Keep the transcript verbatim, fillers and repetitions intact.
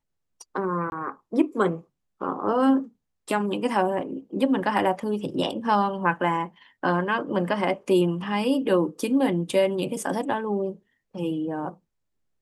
ờ, giúp mình ở trong những cái thời giúp mình có thể là thư giãn hơn, hoặc là ờ, nó mình có thể tìm thấy được chính mình trên những cái sở thích đó luôn. Thì ờ,